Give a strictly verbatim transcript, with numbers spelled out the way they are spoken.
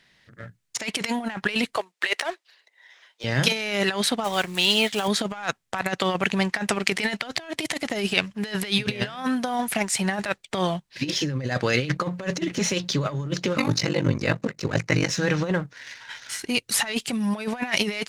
Sabes que tengo una playlist completa ¿Ya? que la uso para dormir, la uso pa- para todo, porque me encanta, porque tiene todos estos artistas que te dije, desde Yuri ¿Ya? London, Frank Sinatra, todo. Rígido, ¿me la podréis compartir? Que sé que igual por último Sí, escucharla en un ya, porque igual estaría súper bueno. sí, sabéis que es muy buena y de